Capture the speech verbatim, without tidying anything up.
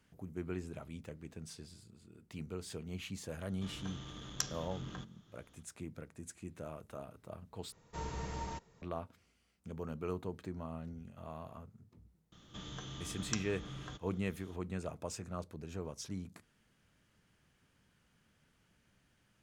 Pokud by byli zdraví, tak by ten tým byl silnější, sehranější. No, prakticky, prakticky ta, ta, ta kost nebo nebylo to optimální a myslím si, že hodně, hodně zápasek nás podržel Vaclík.